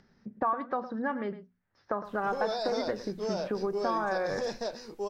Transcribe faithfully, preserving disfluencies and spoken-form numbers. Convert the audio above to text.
T'as envie de t'en souvenir, mais tu t'en souviendras pas toute ta vie Ouais, parce que tu, ouais, tu ouais, retiens. euh, exact. Ouais,